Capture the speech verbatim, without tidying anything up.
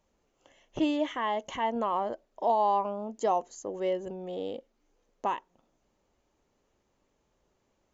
He had carried on jobs with me, but